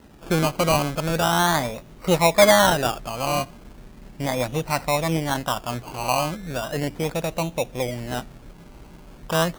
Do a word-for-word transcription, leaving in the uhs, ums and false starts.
คือนักแสดงก็ไม่ได้คือเขาก็ได้แหละแต่ว่าเนี่ยอย่างที่พักเขาต้องมีงานต่อตามท้องหรือ energy ก็จะต้องตกลงเนี่ยก็